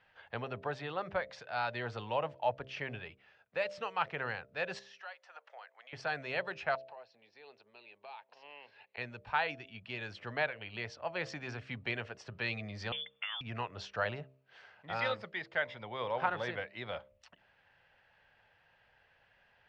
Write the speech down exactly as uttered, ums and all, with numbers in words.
And with the Brizzy Olympics, uh, there is a lot of opportunity. That's not mucking around. That is straight to the point. When you're saying the average house price in New Zealand's a million bucks, mm. and the pay that you get is dramatically less, obviously there's a few benefits to being in New Zealand. You're not in Australia. New Zealand's um, the best country in the world. I wouldn't believe it, ever.